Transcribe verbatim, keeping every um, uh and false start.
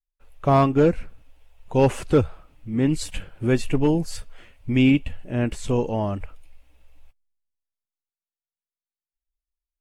kangar, kofta, minced vegetables, meat, and so on.